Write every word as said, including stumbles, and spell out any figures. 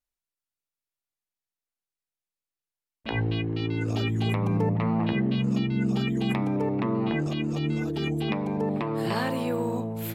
Radio